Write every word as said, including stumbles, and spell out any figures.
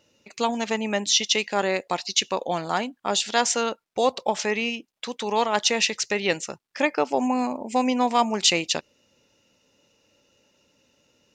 La un eveniment și cei care participă online, aș vrea să pot oferi tuturor aceeași experiență. Cred că vom, vom inova mult și aici.